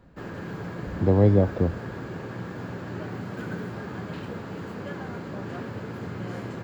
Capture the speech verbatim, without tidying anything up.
Давай завтра.